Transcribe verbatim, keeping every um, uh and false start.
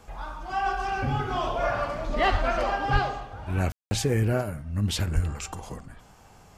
La frase era: no me sale de los cojones.